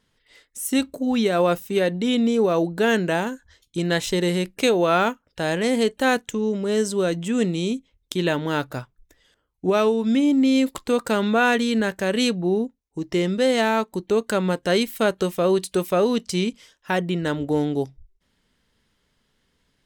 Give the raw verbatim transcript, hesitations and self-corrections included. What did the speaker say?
Siku ya wafiadini wa Uganda inasherehekewa tarehe tatu mwezi wa Juni kila mwaka. Waumini kutoka mbali na karibu hutembea kutoka mataifa tofauti tofauti hadi Namgongo.